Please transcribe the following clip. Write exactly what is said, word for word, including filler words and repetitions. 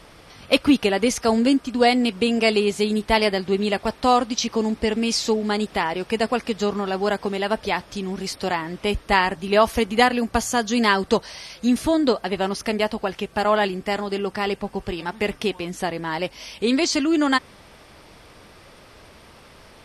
È qui che adesca un ventiduenne bengalese in Italia dal duemilaquattordici con un permesso umanitario che da qualche giorno lavora come lavapiatti in un ristorante. È tardi, le offre di darle un passaggio in auto. In fondo avevano scambiato qualche parola all'interno del locale poco prima. Perché pensare male? E invece lui non ha...